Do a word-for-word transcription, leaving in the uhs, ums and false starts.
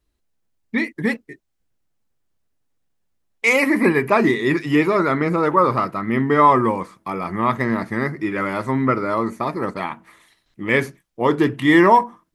Sí, sí, ese es el detalle. Y y eso también estoy de acuerdo. O sea, también veo los, a las nuevas generaciones y de verdad son verdaderos desastres. O sea, ves, hoy te quiero.